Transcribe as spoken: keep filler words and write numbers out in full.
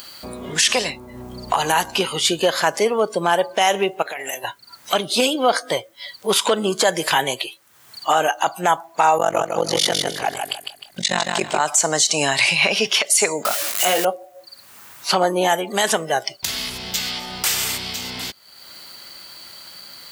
मुश्किल है। औलाद की खुशी के खातिर वो तुम्हारे पैर भी पकड़ लेगा और यही वक्त है उसको नीचा दिखाने की और अपना पावर और पोजीशन दिखाने की। मुझे आपकी बात समझ नहीं आ रही है, ये कैसे होगा? ए लो, समझ नहीं आ रही, मैं समझाती।